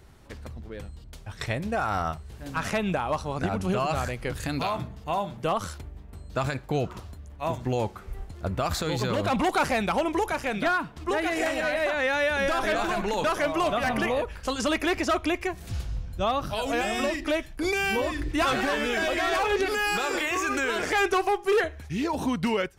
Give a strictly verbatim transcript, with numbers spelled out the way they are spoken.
Ik ga het gewoon proberen. Agenda. Agenda. Agenda. Wacht, wacht. Nou, die moeten we heel goed nadenken. Agenda. Ham. Ham. Dag. Dag en kop. Ham. Of blok. Een dag sowieso. Een blok, een blokagenda. Gewoon een blokagenda. Ja. Een blokagenda. Ja, ja, ja, ja, ja, ja. Dag en, dag en blok. Dag en blok. Dag ja, en blok. Zal, zal ik klikken? Zal ik klikken? Dag. Oh nee. Blok, klik. Nee. Blok. Ja, okay, nee. Okay, nee. Welke is het nu? Agenda op papier. Heel goed, doe het.